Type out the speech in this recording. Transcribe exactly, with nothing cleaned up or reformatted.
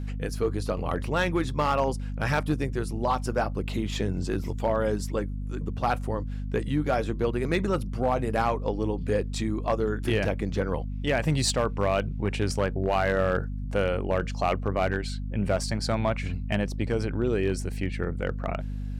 It's focused on large language models. I have to think there's lots of applications as far as like the, the platform that you guys are building. And maybe let's broaden it out a little bit to other fintech yeah. in general. Yeah, I think you start broad, which is like, why are the large cloud providers investing so much? Mm-hmm. And it's because it really is the future of their product.